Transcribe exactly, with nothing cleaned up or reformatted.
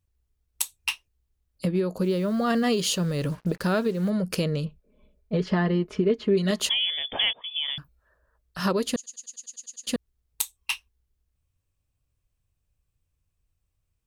Ebyokurya by'omwana ishomero bikaba birimu omukene ekyaretire ekibiina habwe